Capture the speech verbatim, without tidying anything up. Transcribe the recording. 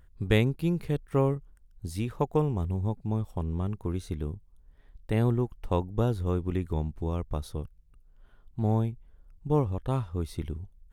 Banking ক্ষেত্ৰৰ যিসকল মানুহক মই সন্মান কৰিছিলো তেওঁলোক ঠগবাজ হয় বুলি গম পোৱাৰ পাছত মই বৰ হতাশ হৈছিলোঁ।